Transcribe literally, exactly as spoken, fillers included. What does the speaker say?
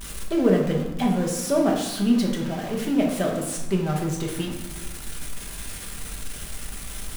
It would have been ever so much sweeter to her if he had felt the sting of his defeat.